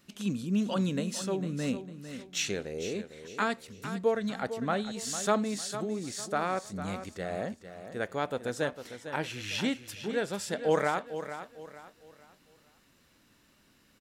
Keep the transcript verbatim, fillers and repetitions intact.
Kým jiným oni nejsou my. Čili ať výborně, ať mají sami svůj stát někde, je taková ta teze, až Žid bude zase orat,